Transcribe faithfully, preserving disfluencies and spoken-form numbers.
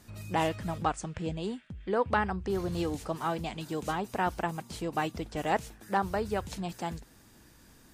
ដែលក្នុងបទសម្ភាសន៍នេះលោកបានអំពាវនាវកុំឲ្យអ្នកនយោបាយប្រើប្រាស់មធ្យោបាយទុច្ចរិតដើម្បីយកឈ្នះចាញ់